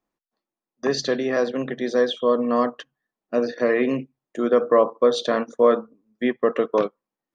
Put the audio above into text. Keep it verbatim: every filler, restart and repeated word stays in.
This study has been criticized for not adhering to the proper Stanford V protocol.